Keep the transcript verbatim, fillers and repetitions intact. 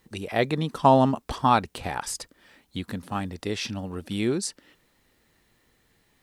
the Agony Column podcast. You can find additional reviews